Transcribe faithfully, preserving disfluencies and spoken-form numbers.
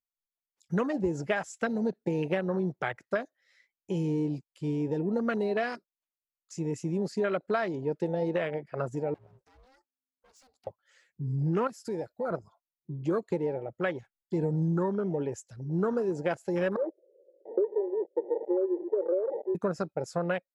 no me desgasta, no me pega, no me impacta el que de alguna manera, si decidimos ir a la playa y yo tenía ganas de ir a la playa, no estoy de acuerdo. Yo quería ir a la playa, pero no me molesta, no me desgasta y además con esa persona